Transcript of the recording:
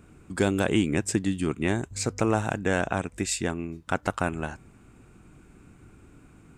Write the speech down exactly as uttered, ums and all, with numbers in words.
juga nggak ingat sejujurnya setelah ada artis yang katakanlah